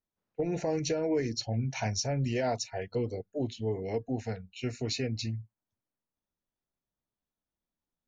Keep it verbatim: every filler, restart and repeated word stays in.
中方将为从坦桑尼亚采购的不足额部分支付现金。